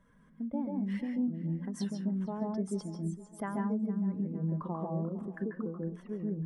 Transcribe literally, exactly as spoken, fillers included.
And then, faintly, as from a far distance, sounded in her ear the call of the cuckoo of three.